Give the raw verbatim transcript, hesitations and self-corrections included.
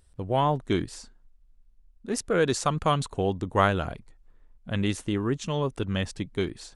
The wild goose. This bird is sometimes called the greylag, and is the original of the domestic goose.